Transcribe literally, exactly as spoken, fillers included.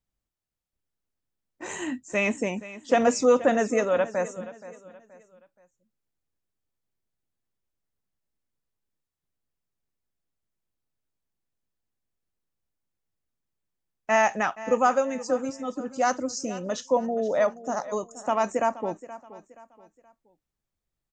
Sim, sim. Chama-se o Eutanasiador, a peça. Ah, não, provavelmente se eu visse noutro teatro, sim, mas como é o que, ta- o que se estava a dizer há pouco.